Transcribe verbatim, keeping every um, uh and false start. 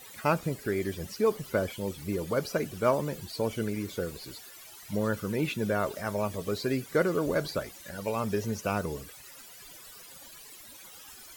content creators, and S E O professionals via website development and social media services. For more information about Avalon Publicity, go to their website, avalon business dot org.